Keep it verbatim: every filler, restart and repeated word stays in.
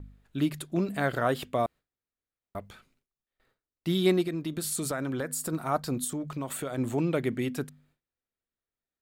liegt unerreichbar ab. Diejenigen, die bis zu seinem letzten Atemzug noch für ein Wunder gebetet